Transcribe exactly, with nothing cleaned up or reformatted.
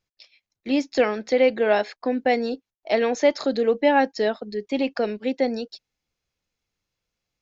l'Eastern Telegraph Company est l'ancêtre de l'opérateur de télécom britannique.